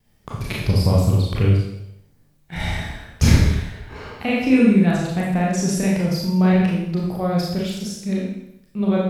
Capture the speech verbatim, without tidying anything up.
tos vasaros praeis. I feel you, nes aš penktadienį susirenkiau smarkiai du kojos pirštus ir, nu, vat,